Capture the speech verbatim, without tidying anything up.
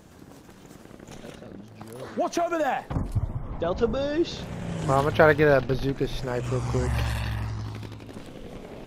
Watch over there! Delta base! Well, I'm gonna try to get a bazooka snipe real quick.